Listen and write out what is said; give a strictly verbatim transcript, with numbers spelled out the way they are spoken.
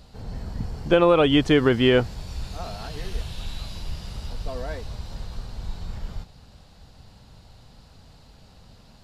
Doing a little YouTube review. Oh, I hear you. That's all right.